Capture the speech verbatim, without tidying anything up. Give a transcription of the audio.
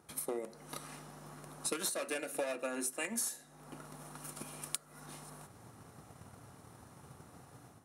before. So just identify those things.